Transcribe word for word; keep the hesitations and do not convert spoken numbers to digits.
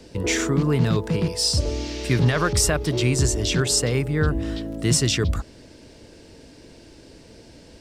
and truly know peace. If you've never accepted Jesus as your Savior, this is your